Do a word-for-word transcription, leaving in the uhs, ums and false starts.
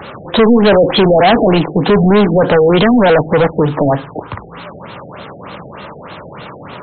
Estudis de batxillerat a l'Institut Lluís Botiguera de la seva ciutat.